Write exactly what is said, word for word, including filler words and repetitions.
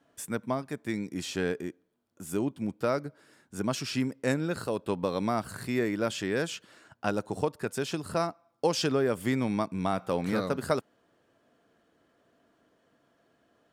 סנאפ מרקטינג היא שזהות מותג, זה משהו שאם אין לך אותו ברמה הכי יעילה שיש, הלקוחות קצה שלך, או שלא יבינו מה, מה אתה אומר, אתה בכלל...